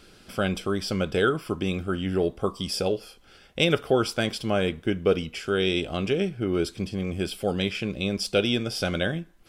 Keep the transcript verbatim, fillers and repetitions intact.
friend Teresa Madere for being her usual perky self. And of course, thanks to my good buddy Trey Anje, who is continuing his formation and study in the seminary.